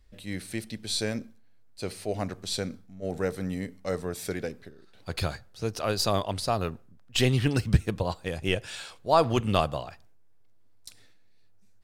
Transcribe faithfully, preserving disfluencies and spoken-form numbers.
you fifty percent to four hundred percent more revenue over a thirty-day period. Okay, so, that's, so I'm starting to genuinely be a buyer here. Why wouldn't I buy?